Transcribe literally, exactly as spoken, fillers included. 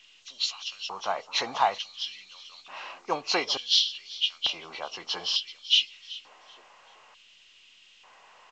都在全台用最真实记录下最真实的勇气。